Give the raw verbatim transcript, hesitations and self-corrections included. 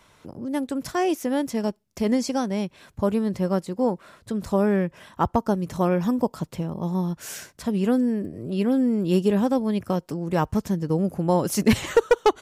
그냥 좀 차에 있으면 제가 되는 시간에 버리면 돼가지고 좀 덜 압박감이 덜 한 것 같아요. 아, 참 이런 이런 얘기를 하다 보니까 또 우리 아파트한테 너무 고마워지네요.